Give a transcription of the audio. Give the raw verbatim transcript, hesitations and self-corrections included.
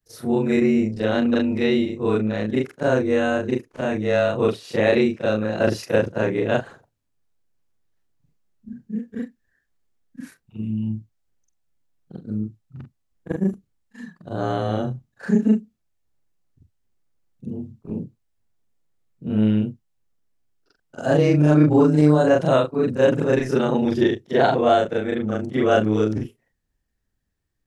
वो मेरी जान बन गई और मैं लिखता गया लिखता गया और शायरी का मैं अर्ज करता गया। हम्म, हाँ। हम्म, अरे मैं अभी बोलने वाला था, कोई दर्द भरी सुनाओ मुझे, क्या बात है, मेरे मन की बात बोल दी।